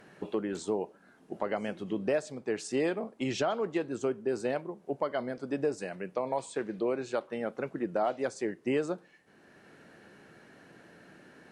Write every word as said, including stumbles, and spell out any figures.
Autorizou o pagamento do décimo terceiro e já no dia dezoito de dezembro, o pagamento de dezembro. Então, nossos servidores já têm a tranquilidade e a certeza